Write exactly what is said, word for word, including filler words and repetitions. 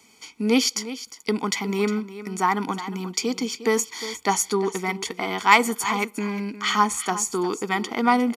nicht im Unternehmen, in seinem Unternehmen tätig bist, dass du eventuell Reisezeiten hast, dass du eventuell mal